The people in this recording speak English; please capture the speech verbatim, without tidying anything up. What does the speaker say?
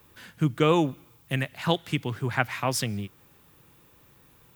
who go and help people who have housing needs.